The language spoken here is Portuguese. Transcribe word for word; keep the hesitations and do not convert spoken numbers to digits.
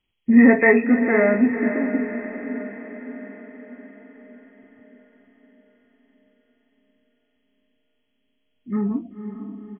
Já tá escutando. Uhum.